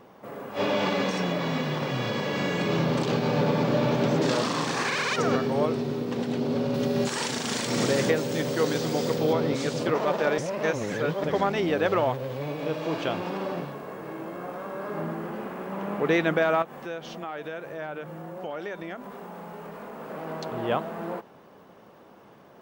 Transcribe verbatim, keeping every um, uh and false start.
Och det är helt nytt gummi som åker på. Inget skrubbat där. S ett komma nio, det är bra. Det är fortsatt. Och det innebär att Schneider är kvar i ledningen. Ja.